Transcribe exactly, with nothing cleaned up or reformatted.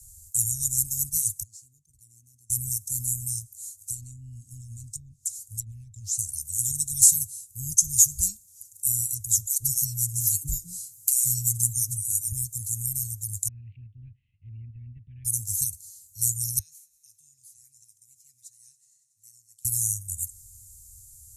Y luego, evidentemente, expansivo porque evidentemente tiene, una, tiene, una, tiene un, un aumento de manera considerable. Y yo creo que va a ser mucho más útil eh, el presupuesto del veinticinco que el veinticuatro. Y vamos a continuar en lo que nos queda de legislatura, evidentemente, para garantizar la igualdad